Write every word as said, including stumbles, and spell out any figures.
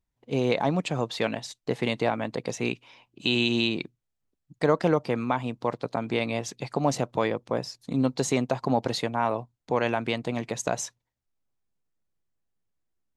Eh, hay muchas opciones, definitivamente que sí. Y creo que lo que más importa también es, es como ese apoyo, pues, y no te sientas como presionado por el ambiente en el que estás.